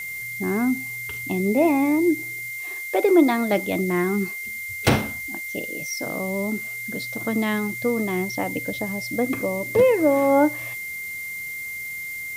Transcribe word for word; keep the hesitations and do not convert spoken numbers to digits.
No? And then, pwede mo nang lagyan ng, okay, so, gusto ko ng tuna, sabi ko sa husband ko, pero,